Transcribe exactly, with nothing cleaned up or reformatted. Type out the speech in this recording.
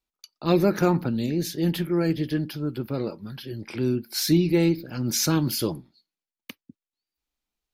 Other companies integrated into the development include Seagate and Samsung.